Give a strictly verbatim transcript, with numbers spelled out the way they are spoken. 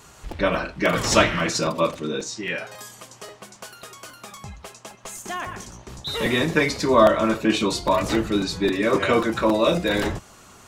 Gotta, gotta psych myself up for this. Yeah. Start. Again, thanks to our unofficial sponsor for this video, yeah. Coca-Cola. They're